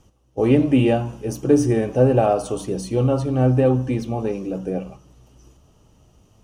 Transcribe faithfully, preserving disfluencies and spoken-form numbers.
Hoy en día es presidenta de la Asociación Nacional de Autismo de Inglaterra.